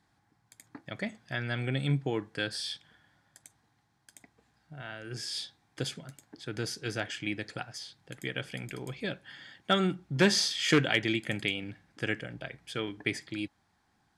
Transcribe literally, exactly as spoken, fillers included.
Okay, and I'm going to import this as this one. So this is actually the class that we are referring to over here. Now this should ideally contain the return type. So basically